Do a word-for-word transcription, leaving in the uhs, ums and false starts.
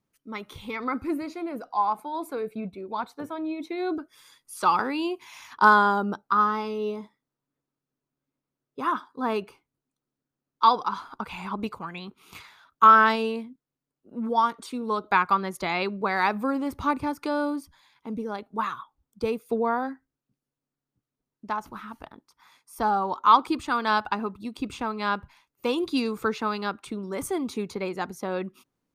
my camera position is awful, so if you do watch this on YouTube, sorry. Um, I, yeah, like, I'll, uh, okay, I'll be corny. I want to look back on this day, wherever this podcast goes, and be like, wow, day four, that's what happened. So I'll keep showing up. I hope you keep showing up. Thank you for showing up to listen to today's episode.